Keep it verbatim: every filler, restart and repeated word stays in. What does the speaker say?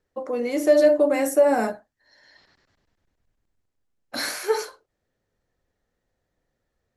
A polícia já começa.